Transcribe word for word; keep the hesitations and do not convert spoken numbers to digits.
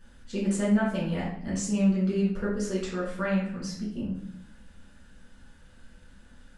She had said nothing yet, and seemed indeed purposely to refrain from speaking.